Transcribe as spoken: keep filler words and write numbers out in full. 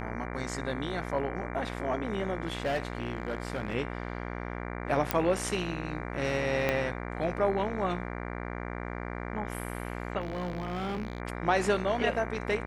uma conhecida minha falou, acho que foi uma menina do chat que eu adicionei. Ela falou assim, é, compra o One One. Nossa, o One One. Mas eu não me adaptei